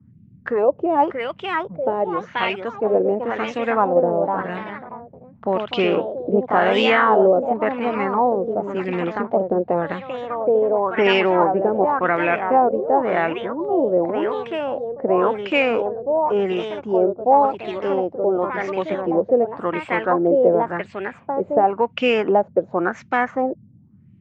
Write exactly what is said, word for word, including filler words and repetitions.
Creo que hay Creo que hay varios hábitos que realmente están sobrevalorados, ¿verdad? Porque de cada día lo hacen ver como menos, así, de menos importante, ¿verdad? Pero, digamos, por hablarte ahorita de algo, de uno, creo que el tiempo eh, con los dispositivos electrónicos realmente, ¿verdad? Es algo que las personas pasan